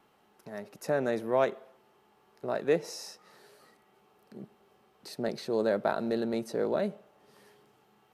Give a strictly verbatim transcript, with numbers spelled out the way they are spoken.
Now you can turn those right like this. Just make sure they're about a millimetre away.